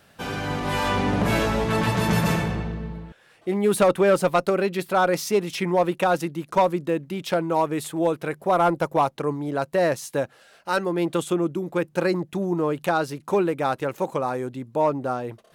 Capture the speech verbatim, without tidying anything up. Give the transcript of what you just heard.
Il New South Wales ha fatto registrare sedici nuovi casi di covid diciannove su oltre quarantaquattromila test. Al momento sono dunque trentuno i casi collegati al focolaio di Bondi.